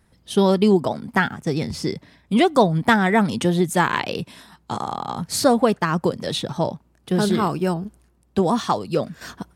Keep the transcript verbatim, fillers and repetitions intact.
说例如拱大这件事，你觉得拱大让你就是在呃社会打滚的时候就是很好用，多好用？